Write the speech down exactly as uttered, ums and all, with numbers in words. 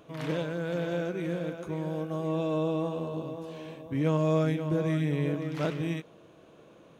غير يكون بياين بريم مدي